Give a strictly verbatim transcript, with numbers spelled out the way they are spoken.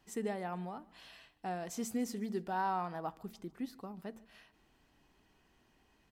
c'est derrière moi. Euh, si ce n'est celui de ne pas en avoir profité plus, quoi, en fait.